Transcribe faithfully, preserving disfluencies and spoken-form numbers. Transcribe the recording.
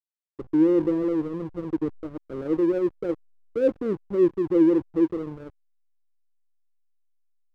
If the euro dollar went into the top below the way, so both these cases they would have taken them